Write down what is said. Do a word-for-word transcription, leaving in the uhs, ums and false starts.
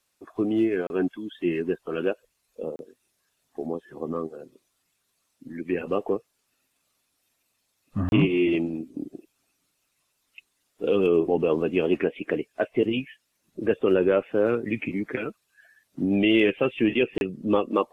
Le premier, Rennes-Tous et Gaston Lagaffe. Euh, pour moi, c'est vraiment euh, le B A B A, quoi. Mmh. Et euh, bon, ben, on va dire les classiques. Allez, Astérix, Gaston Lagaffe, hein, Lucky Luke. Hein. Mais ça, je veux dire, c'est ma, ma